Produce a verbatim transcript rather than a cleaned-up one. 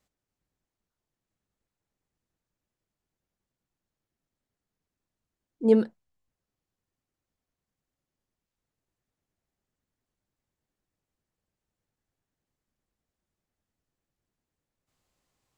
你们